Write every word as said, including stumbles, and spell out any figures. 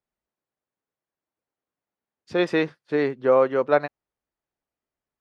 Sí, sí, sí, yo yo planeo